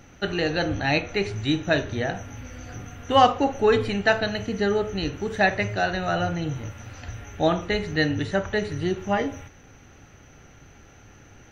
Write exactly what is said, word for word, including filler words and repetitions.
बदले अगर knight takes जी five किया तो आपको कोई चिंता करने की जरूरत नहीं, कुछ अटैक करने वाला नहीं है। Pawn takes then bishop takes जी फाइव,